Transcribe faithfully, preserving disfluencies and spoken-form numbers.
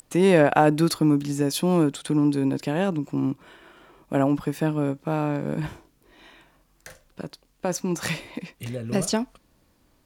euh, à d'autres mobilisations euh, tout au long de notre carrière. Donc on, voilà, on préfère euh, pas, euh, pas, pas se montrer. Et la loi ? Bastien ?